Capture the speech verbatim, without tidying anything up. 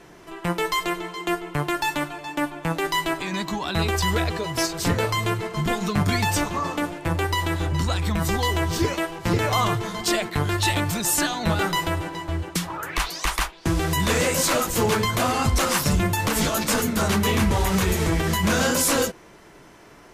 Inequality Records, Golden Beat, Black and Flow. Uh, check, check the sound, man. Леча твой отдых, фронтен на лимоне.